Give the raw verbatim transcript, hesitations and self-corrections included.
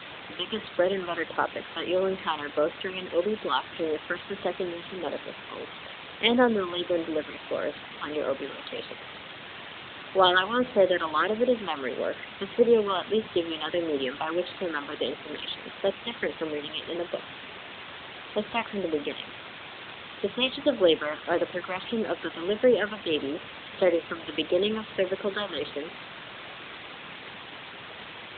The biggest bread and butter topics that you'll encounter both during an O B block during the first and second years of medical school, and on the labor and delivery floors on your O B rotation. While I won't say that a lot of it is memory work, this video will at least give you another medium by which to remember the information that's different from reading it in a book. Let's start from the beginning. The stages of labor are the progression of the delivery of a baby, starting from the beginning of cervical dilation